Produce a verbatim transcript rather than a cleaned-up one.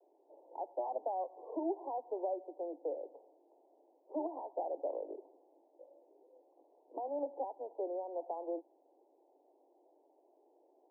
I thought about who has the right to think big. Who has that ability? My name is Catherine Finney. I'm the founder of